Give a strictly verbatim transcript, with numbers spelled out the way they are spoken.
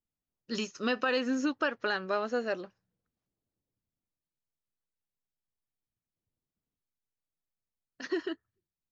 Listo, me parece un super plan, vamos a hacerlo.